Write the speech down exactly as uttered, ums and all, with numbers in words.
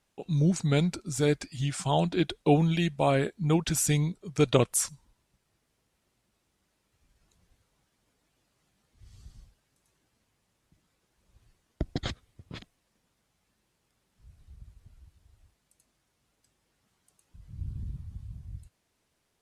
movement that he found it only by noticing the dots.